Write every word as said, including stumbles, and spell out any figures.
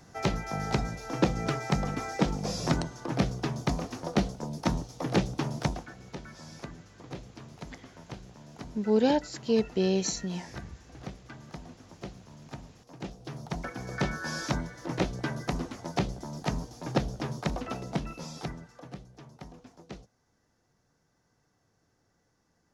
Бурятские песни.